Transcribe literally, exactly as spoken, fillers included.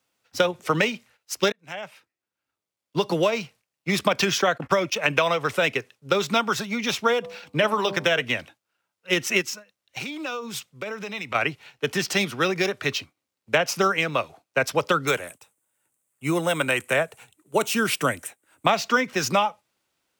So for me, split it in half, look away, use my two-strike approach, and don't overthink it. Those numbers that you just read, never look at that again. It's it's he knows better than anybody that this team's really good at pitching. That's their M O. That's what they're good at. You eliminate that. What's your strength? My strength is not